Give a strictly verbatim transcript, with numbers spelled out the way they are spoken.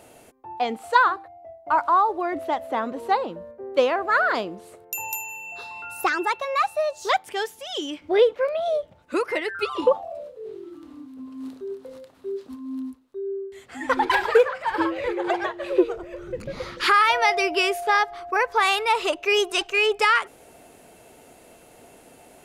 and sock are all words that sound the same. They are rhymes. Sounds like a message. Let's go see. Wait for me. Who could it be? Hi, Mother Goose Club. We're playing the Hickory Dickory Dock